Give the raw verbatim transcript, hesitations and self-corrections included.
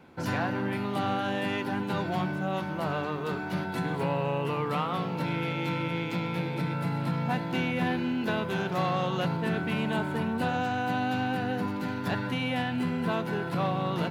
Scattering light and the warmth of love to all around me. At the end of it all, let there be nothing left. At the end of it all, let